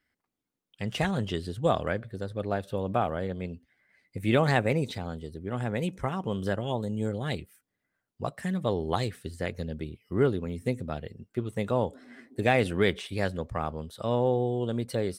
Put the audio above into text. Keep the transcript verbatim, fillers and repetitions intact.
and challenges as well, right? Because that's what life's all about, right? I mean, if you don't have any challenges, if you don't have any problems at all in your life, what kind of a life is that going to be? Really, when you think about it, people think, oh, the guy is rich, he has no problems. Oh, let me tell you,